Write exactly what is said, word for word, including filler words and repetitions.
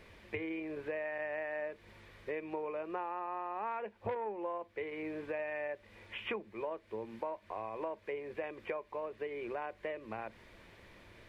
pénzed, Molnár, hol a pénzed? Sublatomba áll a pénzem, csak az életem már.